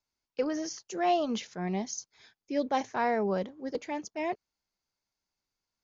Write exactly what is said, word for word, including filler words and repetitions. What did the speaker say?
It was a strange furnace, fueled by firewood, with a transparent